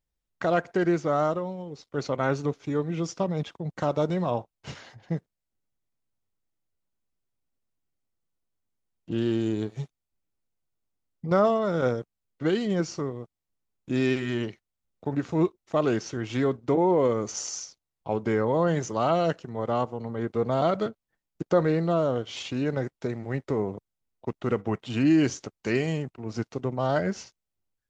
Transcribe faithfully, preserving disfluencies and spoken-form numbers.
caracterizaram os personagens do filme justamente com cada animal. E não, é bem isso. E como eu fu- falei, surgiu dos aldeões lá que moravam no meio do nada. E também na China tem muito cultura budista, templos e tudo mais.